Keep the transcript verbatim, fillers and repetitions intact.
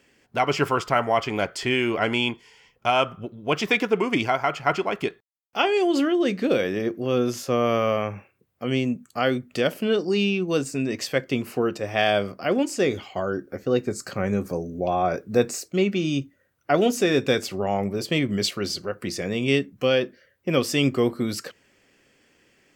that was your first time watching that too. I mean, uh, what'd you think of the movie? How, how'd you, how'd you like it? I mean, it was really good. It was, uh, I mean, I definitely wasn't expecting for it to have, I won't say heart. I feel like that's kind of a lot. That's maybe, I won't say that that's wrong, but it's maybe misrepresenting it. But, you know, seeing Goku's